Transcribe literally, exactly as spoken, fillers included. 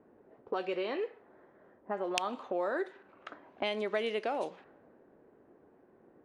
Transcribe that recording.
Plug it in, it has a long cord, and you're ready to go.